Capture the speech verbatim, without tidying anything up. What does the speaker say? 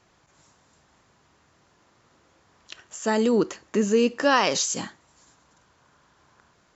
салют ты заикаешься